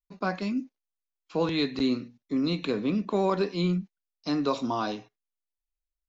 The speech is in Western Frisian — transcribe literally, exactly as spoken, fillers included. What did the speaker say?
ynpakking, folje dyn unike wynkôde yn en doch mei.